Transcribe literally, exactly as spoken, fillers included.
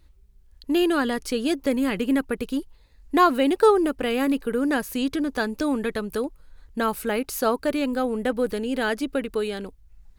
నేను అలా చెయ్యొద్దని అడిగినప్పటికీ, నా వెనుక ఉన్న ప్రయాణీకుడు నా సీటును తంతూ ఉండటంతో నా ఫ్లైట్ సౌకర్యంగా ఉండబోదని రాజీ పడిపోయాను.